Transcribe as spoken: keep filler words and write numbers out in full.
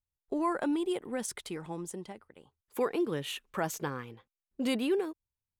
or immediate risk to your home's integrity. For English, press nine. Did you know?